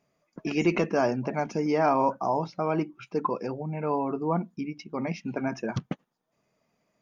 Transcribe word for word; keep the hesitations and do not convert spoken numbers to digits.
Igiriketa entrenatzailea aho zabalik uzteko egunero orduan iritsiko naiz entrenatzera.